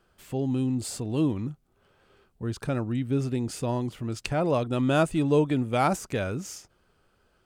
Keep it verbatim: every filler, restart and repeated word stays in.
Full Moon Saloon, where he's kind of revisiting songs from his catalog. Now, Matthew Logan Vasquez